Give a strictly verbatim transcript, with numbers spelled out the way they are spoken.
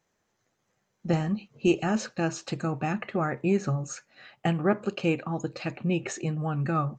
Then, he asked us to go back to our easels and replicate all the techniques in one go.